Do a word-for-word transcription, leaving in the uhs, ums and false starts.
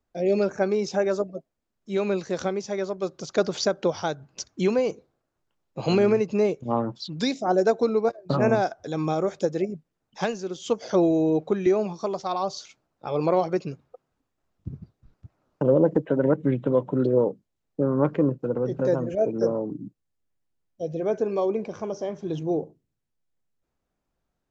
يوم الخميس هاجي اظبط. يوم الخميس هاجي اظبط التاسكات في سبت وحد يومين، هم يومين اتنين. اه ضيف على ده كله بقى ان اه انا لما اروح تدريب هنزل الصبح وكل يوم هخلص على العصر اول ما اروح بيتنا. خلي بالك التدريبات مش بتبقى كل يوم، في أماكن التدريبات بتاعتها مش كل التدريبات يوم. تدريبات المقاولين كان خمس ايام في الاسبوع.